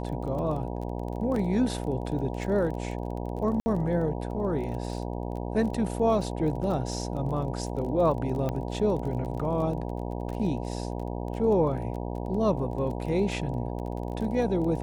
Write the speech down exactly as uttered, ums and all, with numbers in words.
to God, more useful to the Church, or more meritorious than to foster thus amongst the well-beloved children of God peace, joy, love of vocation, together with